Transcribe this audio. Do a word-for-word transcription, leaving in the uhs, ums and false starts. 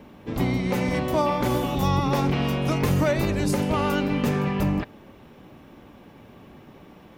People are the greatest fun.